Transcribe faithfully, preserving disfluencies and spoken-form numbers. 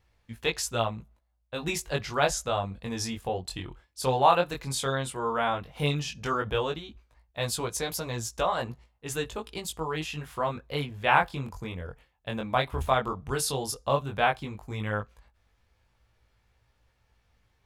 to fix them, at least address them in the Z Fold two. So a lot of the concerns were around hinge durability. And so what Samsung has done is they took inspiration from a vacuum cleaner and the microfiber bristles of the vacuum cleaner